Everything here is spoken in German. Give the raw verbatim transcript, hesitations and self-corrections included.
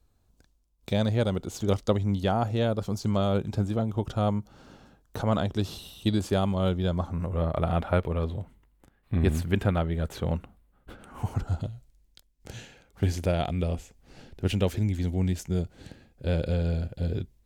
gerne her damit. Es ist, glaube ich, ein Jahr her, dass wir uns die mal intensiv angeguckt haben. Kann man eigentlich jedes Jahr mal wieder machen oder alle anderthalb oder so. Mhm. Jetzt Winternavigation. Oder vielleicht ist es da ja anders. Da wird schon darauf hingewiesen, wo nächste äh, äh,